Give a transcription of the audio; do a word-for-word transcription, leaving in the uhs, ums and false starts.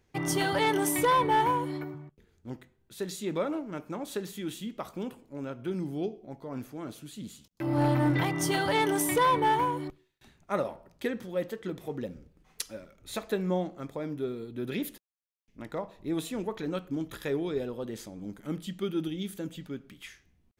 Donc celle-ci est bonne, maintenant celle-ci aussi, par contre on a de nouveau, encore une fois, un souci ici. Alors, quel pourrait être le problème? euh, Certainement un problème de, de drift, d'accord? Et aussi on voit que la note monte très haut et elle redescend, donc un petit peu de drift, un petit peu de pitch.